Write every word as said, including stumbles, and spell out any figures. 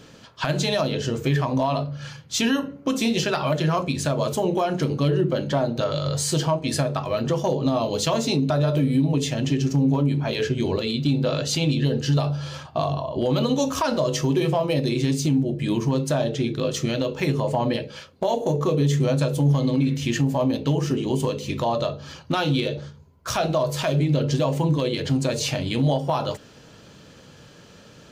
含金量也是非常高的。其实不仅仅是打完这场比赛吧，纵观整个日本站的四场比赛打完之后，那我相信大家对于目前这支中国女排也是有了一定的心理认知的。呃，我们能够看到球队方面的一些进步，比如说在这个球员的配合方面，包括个别球员在综合能力提升方面都是有所提高的。那也看到蔡斌的执教风格也正在潜移默化的